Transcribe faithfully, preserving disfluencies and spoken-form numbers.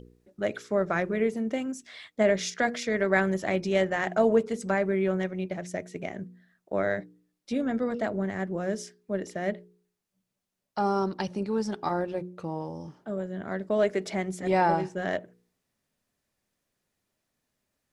like for vibrators and things that are structured around this idea that, oh, with this vibrator, you'll never need to have sex again. Or do you remember what that one ad was? What it said? Um, I think it was an article. Oh, it was an article? Like the ten sex yeah. toys that...